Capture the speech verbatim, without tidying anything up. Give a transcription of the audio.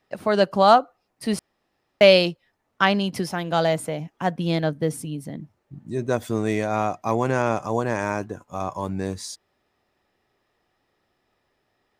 for the club to say, I need to sign Gallese at the end of this season. Yeah, definitely. Uh, I wanna I wanna add uh, on this.